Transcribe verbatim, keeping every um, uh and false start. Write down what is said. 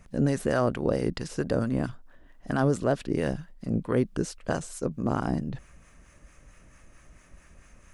Then they sailed away to Sidonia, and I was left here in great distress of mind.